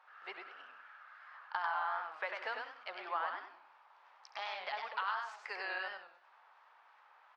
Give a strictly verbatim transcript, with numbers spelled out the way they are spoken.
with me. Uh, welcome everyone, and I would ask uh,